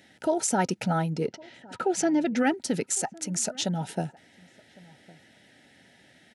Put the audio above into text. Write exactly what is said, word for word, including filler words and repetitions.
Of course I declined it. Of course I never dreamt of accepting such an offer.